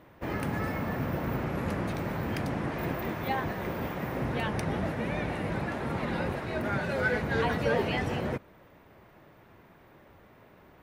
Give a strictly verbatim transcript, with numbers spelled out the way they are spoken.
Yeah. Yeah. I feel fancy.